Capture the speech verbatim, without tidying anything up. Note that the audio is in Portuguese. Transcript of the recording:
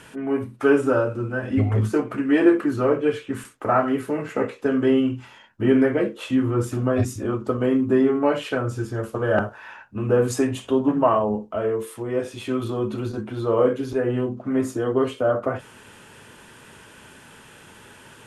Muito pesado, né? E por ser o primeiro episódio, acho que pra mim foi um choque também meio negativo, assim, mas eu também dei uma chance, assim, eu falei, ah, não deve ser de todo mal. Aí eu fui assistir os outros episódios e aí eu comecei a gostar a partir